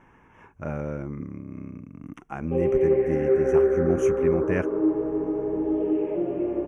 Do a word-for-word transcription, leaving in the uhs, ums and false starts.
euh, amener peut-être des, des arguments supplémentaires.